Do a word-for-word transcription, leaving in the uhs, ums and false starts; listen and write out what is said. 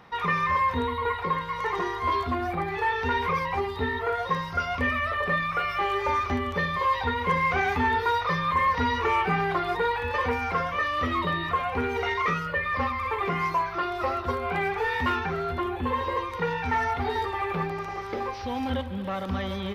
Số mất bar mây